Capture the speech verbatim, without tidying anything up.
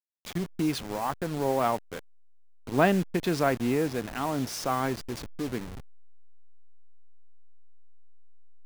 two-piece rock and roll outfit. Glenn pitches ideas and Alan sighs disapprovingly.